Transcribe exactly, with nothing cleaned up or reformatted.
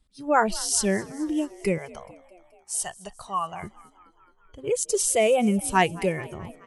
"You are certainly a girdle," said the caller. "That is to say, an inside girdle.